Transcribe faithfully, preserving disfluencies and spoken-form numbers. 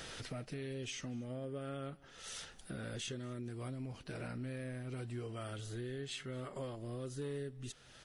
خدمت شما و شنوندگان محترم رادیو ورزش و آغاز